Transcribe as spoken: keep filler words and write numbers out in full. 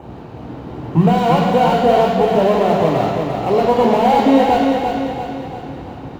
মা ওয়াদ্দাআকা রাব্বুকা ওয়া মা ক্বালা। আল্লাহ কত মায়া দিয়ে